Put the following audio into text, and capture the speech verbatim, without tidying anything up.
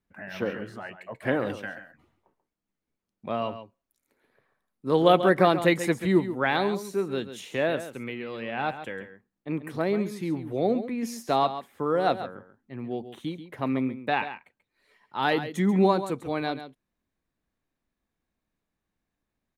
Apparently, sure. It was like, okay, apparently, sure. Well, the leprechaun, leprechaun takes a few rounds to the chest immediately after and claims he won't be stopped forever and will keep coming back. I do want to point out